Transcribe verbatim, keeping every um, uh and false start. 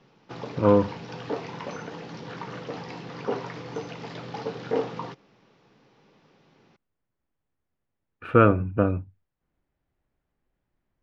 اه. فعلا فعلا.